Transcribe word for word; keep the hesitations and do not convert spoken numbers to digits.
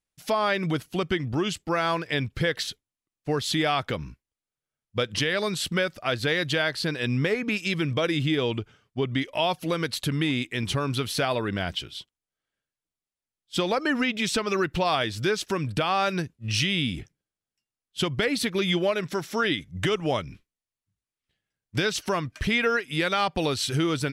fine with flipping Bruce Brown and picks for Siakam. But Jalen Smith, Isaiah Jackson, and maybe even Buddy Hield would be off limits to me in terms of salary matches. So let me read you some of the replies. This from Don G. So basically, you want him for free. Good one. This from Peter Yiannopoulos, who is an